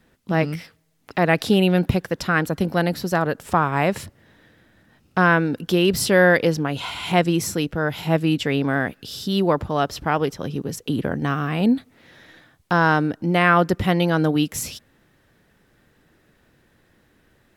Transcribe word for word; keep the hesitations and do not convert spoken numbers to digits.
Like, mm-hmm. and I can't even pick the times. I think Lennox was out at five. Um, Gabe Sir is my heavy sleeper, heavy dreamer. He wore pull-ups probably till he was eight or nine. Um, now, depending on the weeks,